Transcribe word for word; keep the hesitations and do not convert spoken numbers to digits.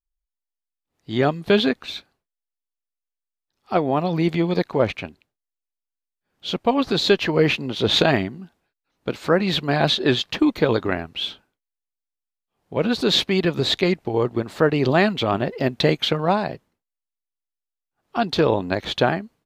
Yum physics? I want to leave you with a question. Suppose the situation is the same, but Freddie's mass is two kilograms. What is the speed of the skateboard when Freddie lands on it and takes a ride? Until next time.